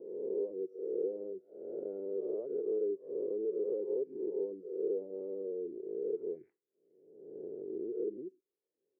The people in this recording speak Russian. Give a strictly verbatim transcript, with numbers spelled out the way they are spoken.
который он